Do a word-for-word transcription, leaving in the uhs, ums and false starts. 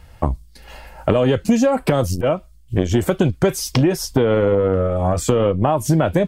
Alors, il y a plusieurs candidats. J'ai fait une petite liste euh, en ce mardi matin